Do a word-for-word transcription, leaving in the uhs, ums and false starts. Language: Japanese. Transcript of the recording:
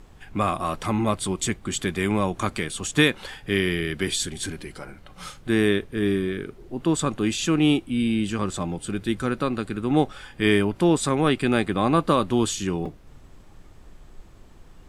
まあ、端末をチェックして電話をかけ、そして、えー、別室に連れて行かれると。で、えー、お父さんと一緒にジュハルさんも連れて行かれたんだけれども、えー、お父さんは行けないけどあなたはどうしよう